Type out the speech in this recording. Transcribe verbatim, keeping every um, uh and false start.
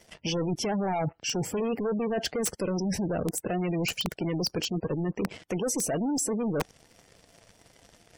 že vyťahla šuflík v obývačke, z ktorého sme teda odstránili už všetky nebezpečné predmety. Tak ja si sadnem, sedím do...